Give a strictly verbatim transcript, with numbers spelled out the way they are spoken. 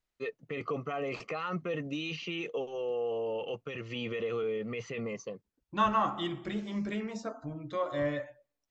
Per comprare il camper, dici, o, o per vivere eh, mese e mese? No, no, il pri- in primis appunto è